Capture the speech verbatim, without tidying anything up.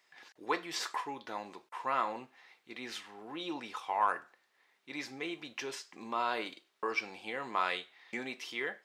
When you screw down the crown, it is really hard. It is maybe just my version here, my unit here,